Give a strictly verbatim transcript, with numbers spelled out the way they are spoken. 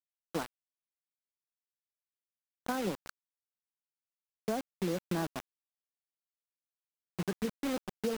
Пять лет назад. Запретила